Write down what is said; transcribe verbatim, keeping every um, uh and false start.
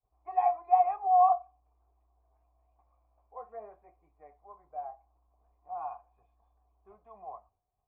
Did I forget him off? Sports Radio sixty-six. We'll be back. Ah, just do, do more.